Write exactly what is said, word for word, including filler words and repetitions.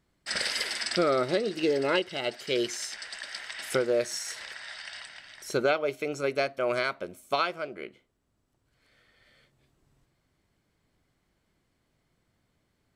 Huh, I need to get an iPad case for this, so that way things like that don't happen. five hundred.